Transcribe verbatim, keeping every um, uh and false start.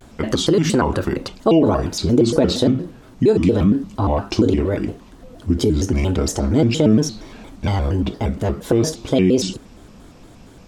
the solution out of it. Alright, in this question, you're given a two D array, which is named as dimensions, and at the first place,